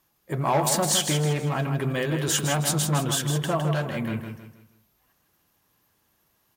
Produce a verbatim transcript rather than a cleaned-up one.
Im Aufsatz stehen neben einem Gemälde des Schmerzensmannes Luther und ein Engel.